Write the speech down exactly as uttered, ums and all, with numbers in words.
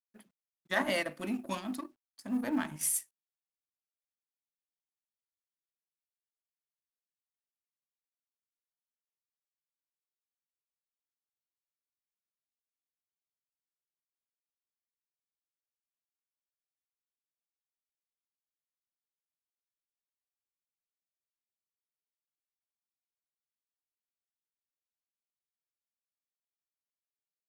já era. Por enquanto, você não vê mais.